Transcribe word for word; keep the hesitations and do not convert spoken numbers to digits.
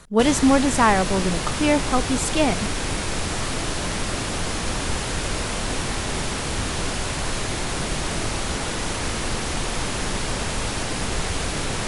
What is more desirable than a clear, healthy skin?